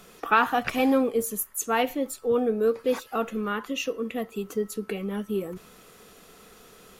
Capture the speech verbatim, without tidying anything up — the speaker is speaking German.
Spracherkennung ist es zweifelsohne möglich, automatische Untertitel zu generieren.